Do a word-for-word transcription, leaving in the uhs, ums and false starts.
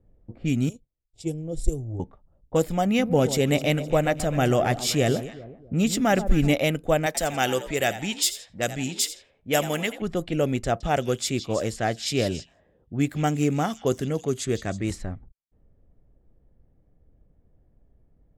Okinyi, chieng' nosewuok. Koth manie boche ne en kwan atamalo achiel. Ng'ich mar pi ne en kwan atamalo piero abich gabich. Yamo ne kutho kilomita apar gochiko e sa achiel. Wik mangima koth nokochwe kabisa.